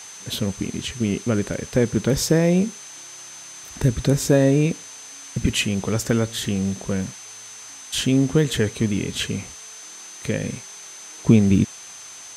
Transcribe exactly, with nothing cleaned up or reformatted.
e sono quindici, quindi vale tre, tre più tre sei, tre più tre sei e più cinque, la stella cinque, cinque, il cerchio dieci, ok, quindi